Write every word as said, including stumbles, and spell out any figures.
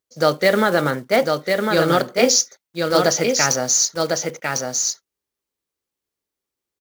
del terme de Mentet, del terme de nord-est i el del de Set Cases, del de Set Cases.